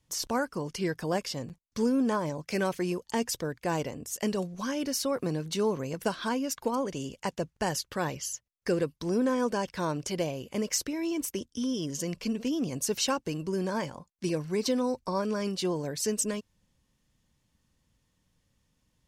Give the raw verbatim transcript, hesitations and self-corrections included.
sparkle to your collection, Blue Nile can offer you expert guidance and a wide assortment of jewelry of the highest quality at the best price. Go to Blue Nile dot com today and experience the ease and convenience of shopping Blue Nile, the original online jeweler since nineteen